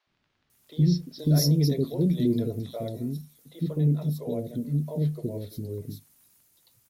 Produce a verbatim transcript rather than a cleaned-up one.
Dies sind einige der grundlegenderen Fragen, die von den Abgeordneten aufgeworfen wurden.